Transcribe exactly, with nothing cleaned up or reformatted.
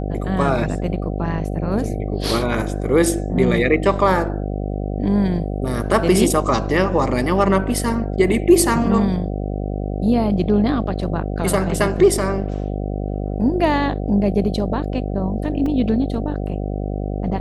Dikupas. Carrotnya dikupas terus. Dikupas terus hmm. dilayari coklat. Hmm. Nah tapi jadi, si coklatnya warnanya warna pisang. Jadi pisang hmm. dong. Iya, judulnya apa coba? Pisang-pisang gitu? Pisang. Enggak, enggak jadi coba cake dong. Kan ini judulnya coba cake.